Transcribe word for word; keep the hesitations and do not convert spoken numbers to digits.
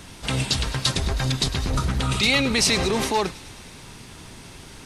T N P S C Group four